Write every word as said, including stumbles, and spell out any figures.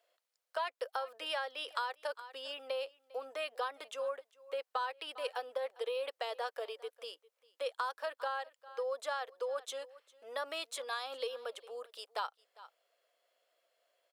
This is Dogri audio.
घट्ट अवधि आह्ली आर्थिक पीड़ ने उं'दे गंढ जोड़ ते पार्टी दे अंदर दरेड़ पैदा करी दित्ती ते आखरकार दो ज्हार दो च नमें चुनाएं लेई मजबूर कीता।